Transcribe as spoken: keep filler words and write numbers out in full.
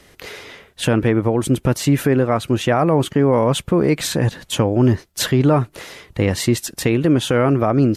Søren Pape Poulsens partifælle Rasmus Jarlov skriver også på X, at tårerne triller. Da jeg sidst talte med Søren, var min